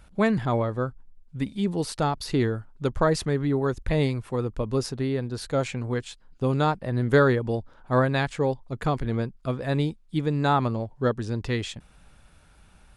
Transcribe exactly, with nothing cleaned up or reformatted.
When, however, the evil stops here, the price may be worth paying for the publicity and discussion which, though not an invariable, are a natural accompaniment of any even nominal representation.